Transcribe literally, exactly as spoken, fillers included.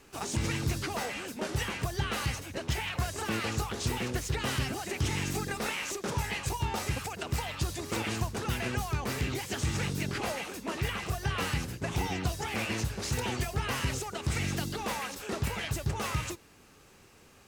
A spectacle, monopolize the camera's eyes on choice the sky. Was it cash for the mass who burn and toil, for the vultures who thirst for blood and oil? Yes, a spectacle, monopolize, they hold the reins, stone your eyes, or the fist of guards, the bullets and bombs.